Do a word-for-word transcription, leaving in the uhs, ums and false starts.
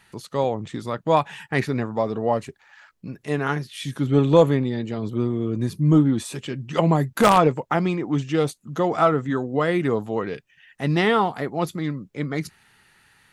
the skull, and she's like, well, I actually never bothered to watch it. And I, she goes, but I love Indiana Jones. And this movie was such a, oh my God. If, I mean, it was just go out of your way to avoid it. And now it wants me, it makes